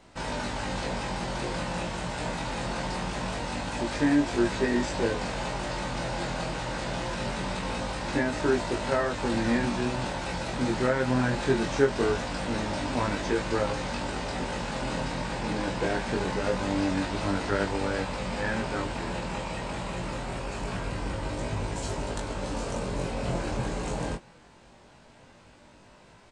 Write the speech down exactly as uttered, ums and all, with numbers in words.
The transfer case that transfers the power from the engine from the driveline to the chipper on a chip route, and then back to the driveline when you want to drive away, and a dump.